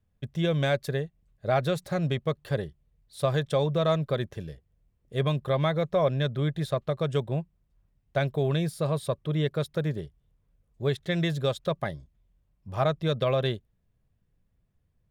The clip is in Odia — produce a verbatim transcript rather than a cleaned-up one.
ଦ୍ୱିତୀୟ ମ୍ୟାଚ୍‌ରେ ରାଜସ୍ଥାନ ବିପକ୍ଷରେ ଶହେଚଉଦ ରନ୍ କରିଥିଲେ ଏବଂ କ୍ରମାଗତ ଅନ୍ୟ ଦୁଇଟି ଶତକ ଯୋଗୁଁ ତାଙ୍କୁ ଉଣେଇଶ ଶହ ସତୁରି ଏକସ୍ତରି ରେ ୱେଷ୍ଟଇଣ୍ଡିଜ୍ ଗସ୍ତ ପାଇଁ ଭାରତୀୟ ଦଳରେ